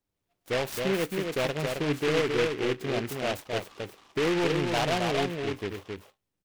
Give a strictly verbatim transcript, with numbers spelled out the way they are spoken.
Зовсны тэр жаргал сүлээ гэж ээж нь амсгаалтал дээгүүр нь дараа нь үйл хийдэг.